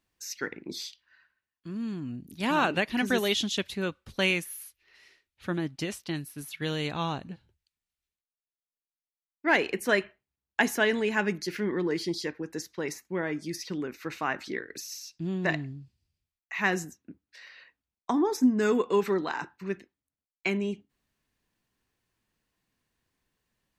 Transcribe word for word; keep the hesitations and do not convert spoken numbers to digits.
strange. Mm, yeah, um, that kind of relationship to a place from a distance is really odd. Right. It's like I suddenly have a different relationship with this place where I used to live for five years mm. that has almost no overlap with any